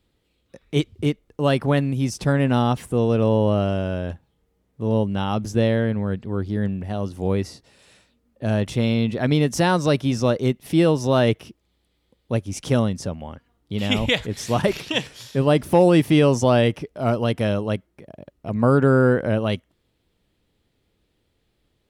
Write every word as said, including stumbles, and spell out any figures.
it it like when he's turning off the little uh, the little knobs there, and we're we're hearing Hal's voice uh, change. I mean, it sounds like he's like it feels like like he's killing someone. You know, yeah. It's like it like fully feels like uh, like a like a murder, uh, like